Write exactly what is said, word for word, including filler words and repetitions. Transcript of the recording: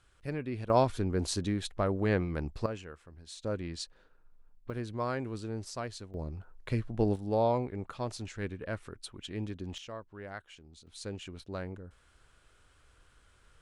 Kennedy had often been seduced by whim and pleasure from his studies, but his mind was an incisive one, capable of long and concentrated efforts which ended in sharp reactions of sensuous languor.